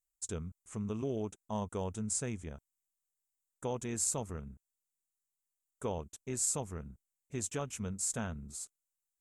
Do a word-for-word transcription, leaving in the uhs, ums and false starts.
wisdom, from the Lord, our God and Savior. God is sovereign. God is sovereign. His judgment stands.